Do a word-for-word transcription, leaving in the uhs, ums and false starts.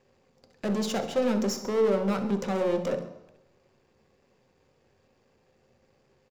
A disruption of the school will not be tolerated.